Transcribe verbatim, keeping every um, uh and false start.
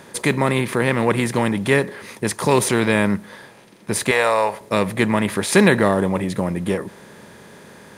It's good money for him, and what he's going to get is closer than the scale of good money for Syndergaard and what he's going to get.